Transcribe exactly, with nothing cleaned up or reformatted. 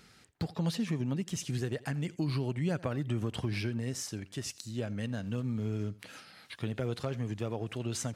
Pour commencer, je vais vous demander qu'est-ce qui vous avait amené aujourd'hui à parler de votre jeunesse ? Qu'est-ce qui amène un homme, euh, je ne connais pas votre âge, mais vous devez avoir autour de cinquante